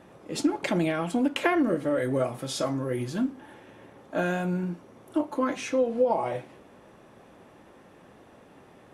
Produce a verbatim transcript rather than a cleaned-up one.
It's not coming out on the camera very well for some reason. Um, not quite sure why.